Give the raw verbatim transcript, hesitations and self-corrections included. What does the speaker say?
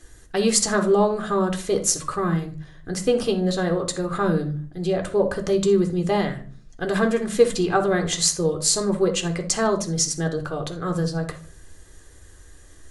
I used to have long, hard fits of crying, and thinking that I ought to go home, and yet what could they do with me there? And a hundred and fifty other anxious thoughts, some of which I could tell to Missus Medlicott, and others I could...